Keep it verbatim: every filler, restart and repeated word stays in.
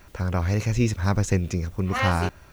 ทางเราให้ได้แค่ สี่สิบห้าเปอร์เซ็นต์ จริงครับคุณลูกค้า